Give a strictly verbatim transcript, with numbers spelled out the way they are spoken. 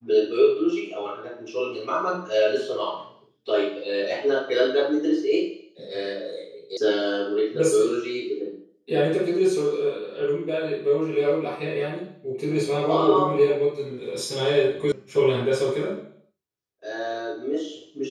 من الbiology أو الحاجات من شغل من المعمل آآ لسه نعرف. طيب آآ إحنا خلال ده بندرس إيه؟ آآ is molecular بس biology بن يعني أنت بتدرس ع آآ علوم بقى biology اللي هي علوم الأحياء يعني، وبتدرس معاها برضه علوم آه. اللي هي المواد ال الصناعية ك شغل هندسة وكده؟ آآ مش مش